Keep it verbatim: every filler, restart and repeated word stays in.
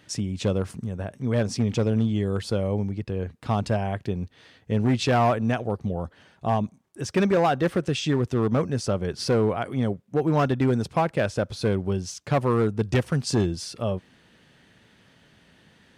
see each other. You know, that we haven't seen each other in a year or so, and we get to contact and and reach out and network more. Um, it's going to be a lot different this year with the remoteness of it. So, I, you know, what we wanted to do in this podcast episode was cover the differences of